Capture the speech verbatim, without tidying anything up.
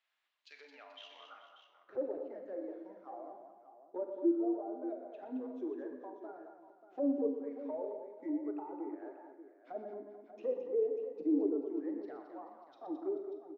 这个鸟说了，可我现在也很好啊，我吃喝玩乐全由主人包办，丰富对头，并不打脸，还能天天听我的主人讲话唱歌。